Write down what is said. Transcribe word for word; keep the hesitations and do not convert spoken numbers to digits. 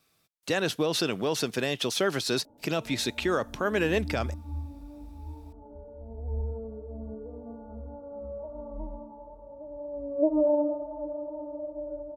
Dennis Wilson of Wilson Financial Services can help you secure a permanent income.